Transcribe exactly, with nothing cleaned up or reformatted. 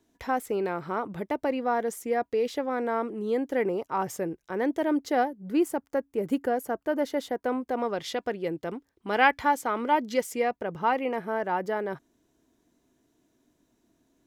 मराठासेनाः भटपरिवारस्य पेशवानां नियन्त्रणे आसन्, अनन्तरं च द्विसप्तत्यधिक सप्तदशशतं तमवर्षपर्यन्तं मराठासाम्राज्यस्य प्रभारिणः राजानः